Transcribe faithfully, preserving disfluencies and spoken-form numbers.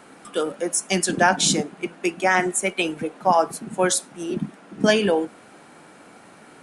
After its introduction, it began setting records for speed, payload.